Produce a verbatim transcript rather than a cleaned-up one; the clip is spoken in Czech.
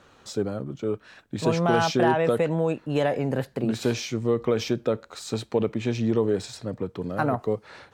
Asi ne, protože když seš v Clashi, právě tak, firmu Jira Industries. Když seš v Clashi, tak se podepíšeš Jirovi, jestli se nepletu, ne? Ano. Jako,